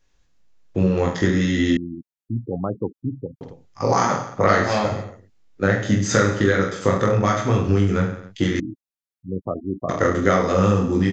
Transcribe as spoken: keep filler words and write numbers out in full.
com aquele Keaton, Michael Keaton, lá atrás, Ah, né? Que disseram que ele era, foi até um Batman ruim, né? Que ele não fazia o papel de galã, bonito.